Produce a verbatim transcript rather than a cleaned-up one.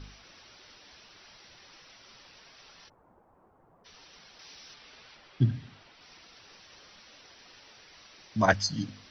垃圾。